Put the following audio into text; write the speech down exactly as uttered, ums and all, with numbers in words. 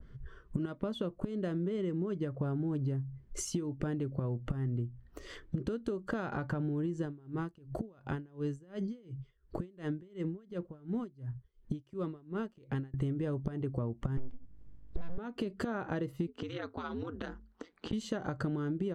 Unapaswa kwenda mbele moja kwa moja, sio upande kwa upande. Mtoto Kaa akamuuliza mamake kuwa anawezaje kwenda mbele moja kwa moja ikiwa mamake anatembea upande kwa upande. Mamake Kaa alifikiria kwa muda, kisha akamwambia